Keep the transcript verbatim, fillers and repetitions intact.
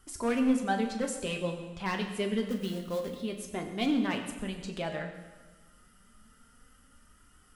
Escorting his mother to the stable, Tad exhibited the vehicle that he had spent many nights putting together.